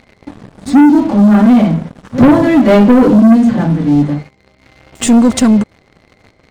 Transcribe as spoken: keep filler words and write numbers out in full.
중국 공안에 돈을 내고 있는 사람들입니다. 중국 정부